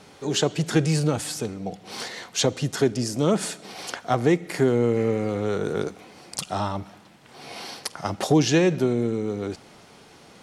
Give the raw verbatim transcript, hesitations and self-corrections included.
au chapitre dix-neuf seulement. Au chapitre dix-neuf, avec euh, un, un projet de